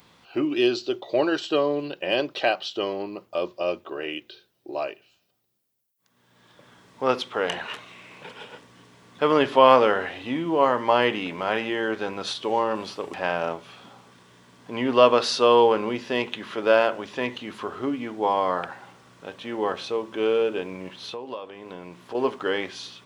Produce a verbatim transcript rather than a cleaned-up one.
Who is the cornerstone and capstone of a great life? Let's pray. Heavenly Father, you are mighty, mightier than the storms that we have. And you love us so, and we thank you for that. We thank you for who you are, that you are so good and so loving and full of grace.